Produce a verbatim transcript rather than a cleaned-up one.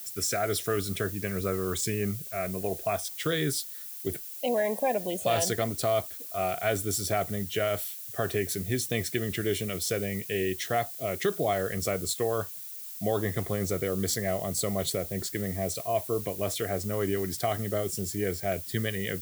It's the saddest frozen turkey dinners I've ever seen, uh, in the little plastic trays with they were incredibly plastic sad. on the top. Uh, as this is happening, Jeff partakes in his Thanksgiving tradition of setting a trap uh, tripwire inside the store. Morgan complains that they are missing out on so much that Thanksgiving has to offer, but Lester has no idea what he's talking about since he has had too many of